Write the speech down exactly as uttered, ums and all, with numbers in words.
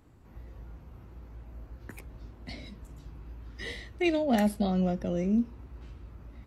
They don't last long, luckily.